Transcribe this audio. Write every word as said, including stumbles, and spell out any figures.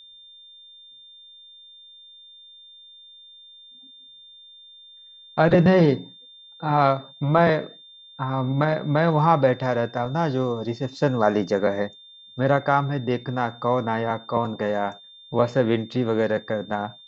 अरे नहीं। आ, मैं हाँ मैं मैं वहाँ बैठा रहता हूँ ना, जो रिसेप्शन वाली जगह है। मेरा काम है देखना कौन आया कौन गया, वह सब एंट्री वगैरह करना।